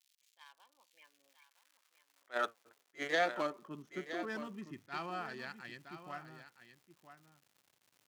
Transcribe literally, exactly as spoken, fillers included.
Pero ella, cuando, cuando usted todavía nos visitaba allá, allá en Tijuana, allá, allá en Tijuana,